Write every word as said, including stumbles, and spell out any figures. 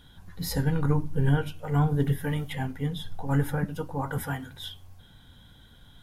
The seven group winners, along with the defending champions, qualified to the quarter-finals.